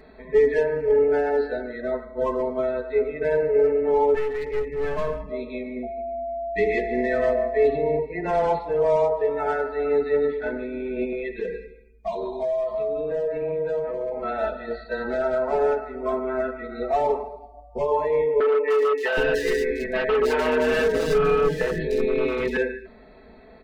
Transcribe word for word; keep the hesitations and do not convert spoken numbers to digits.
يخرج الناس من الظلمات إلى النور بإذن ربهم بإذن ربهم إلى صراط العزيز الحميد الله الذي له ما في السماوات وما في الأرض وويل للكافرين من عذاب شديد.